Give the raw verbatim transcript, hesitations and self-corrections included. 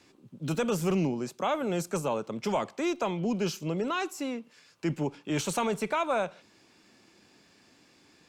до тебе звернулись, правильно, і сказали, там, чувак, ти там будеш в номінації, типу, і що саме цікаве,